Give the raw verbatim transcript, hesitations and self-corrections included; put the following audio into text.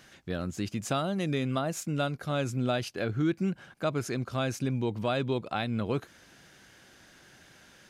Während sich die Zahlen in den meisten Landkreisen leicht erhöhten, gab es im Kreis Limburg-Weilburg einen Rück